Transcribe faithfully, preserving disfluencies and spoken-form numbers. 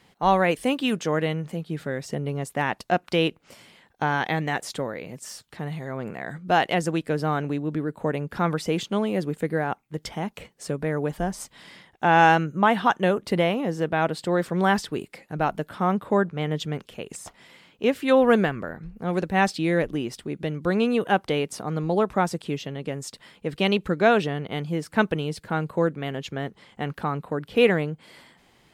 All right. Thank you, Jordan. Thank you for sending us that update uh, and that story. It's kind of harrowing there. But as the week goes on, we will be recording conversationally as we figure out the tech, so bear with us. Um, my hot note today is about a story from last week about the Concord Management case. If you'll remember, over the past year at least, we've been bringing you updates on the Mueller prosecution against Evgeny Prigozhin and his companies Concord Management and Concord Catering.